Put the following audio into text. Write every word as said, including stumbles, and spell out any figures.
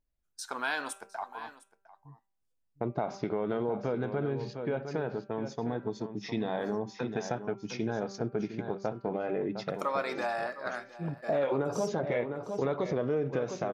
Secondo me è uno spettacolo. Fantastico, devo- ne prendo ispirazione perché non so mai cosa cucinare, nonostante sappia cucinare ho sempre difficoltà a trovare le A ricette. trovare idee. Eh, Eh, eh, una cosa che, una cosa davvero interessante.